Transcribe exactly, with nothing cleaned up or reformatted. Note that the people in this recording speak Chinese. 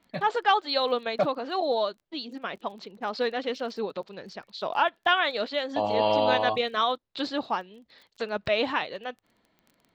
它是高级邮轮没错，可是我自己是买通勤票，所以那些设施我都不能享受啊。当然有些人是直接住在那边，哦、然后就是环整个北海的，那